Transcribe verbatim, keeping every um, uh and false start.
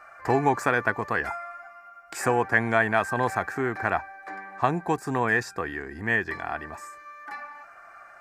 投獄されたことや奇想天外なその作風から反骨の絵師というイメージがあります。